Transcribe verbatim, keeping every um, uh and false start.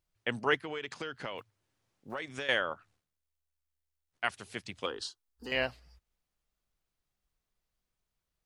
and Breakaway to Clear Coat right there after fifty plays. Yeah.